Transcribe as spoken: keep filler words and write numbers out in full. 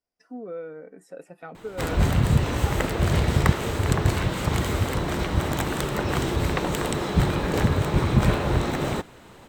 Tout, heu, ça ça fait un peu, heu